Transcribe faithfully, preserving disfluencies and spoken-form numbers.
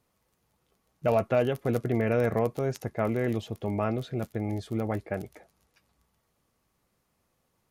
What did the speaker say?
La batalla fue la primera derrota destacable de los otomanos en la península balcánica.